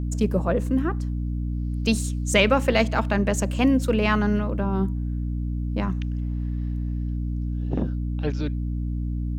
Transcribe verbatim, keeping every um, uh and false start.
dir geholfen hat? Dich selber vielleicht auch dann besser kennenzulernen oder ja? Also